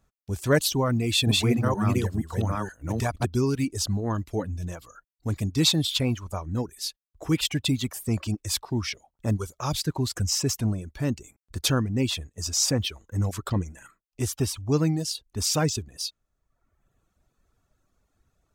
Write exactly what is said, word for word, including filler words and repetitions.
With threats to our nation waiting around every corner, adaptability is more important than ever. When conditions change without notice, quick strategic thinking is crucial. And with obstacles consistently impending, determination is essential in overcoming them. It's this willingness, decisiveness,